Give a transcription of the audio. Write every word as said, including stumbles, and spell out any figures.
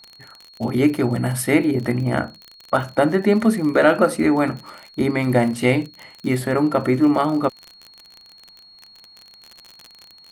Oye, qué buena serie. Tenía bastante tiempo sin ver algo así de bueno. Y me enganché. Y eso era un capítulo más, un